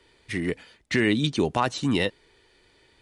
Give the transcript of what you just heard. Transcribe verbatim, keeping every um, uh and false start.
止至一九八七年。